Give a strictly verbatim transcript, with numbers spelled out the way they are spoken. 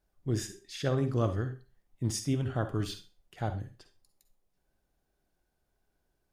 was Shelley Glover in Stephen Harper's cabinet.